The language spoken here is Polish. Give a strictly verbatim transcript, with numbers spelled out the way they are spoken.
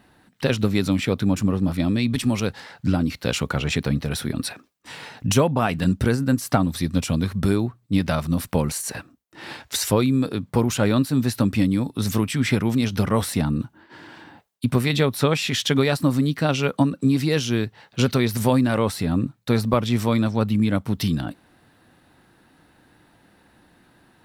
też dowiedzą się o tym, o czym rozmawiamy i być może dla nich też okaże się to interesujące. Joe Biden, prezydent Stanów Zjednoczonych, był niedawno w Polsce. W swoim poruszającym wystąpieniu zwrócił się również do Rosjan i powiedział coś, z czego jasno wynika, że on nie wierzy, że to jest wojna Rosjan, to jest bardziej wojna Władimira Putina.